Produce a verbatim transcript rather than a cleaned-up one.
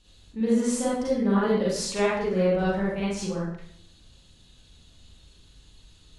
Missus Septon nodded abstractedly above her fancy work.